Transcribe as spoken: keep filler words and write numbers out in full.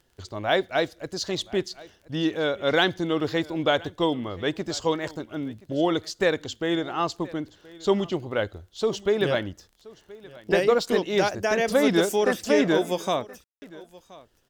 Hij, hij, het is geen spits die uh, ruimte nodig heeft om daar te komen. Weet je, het is gewoon echt een, een behoorlijk sterke speler, een aanspoelpunt. Zo moet je hem gebruiken. Zo spelen ja. wij niet. Nee, dat is ten eerste. Da daar ten hebben tweede, we de vorige ten tweede, keer over gehad.